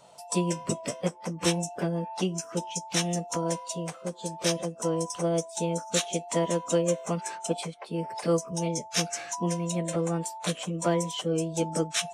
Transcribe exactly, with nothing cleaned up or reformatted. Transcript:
Ти будто это булка, Ки хочет на пати, хочет дорогое платье, хочет дорогой айфон, хочет в тикток миллион. У меня баланс очень большой, я богат.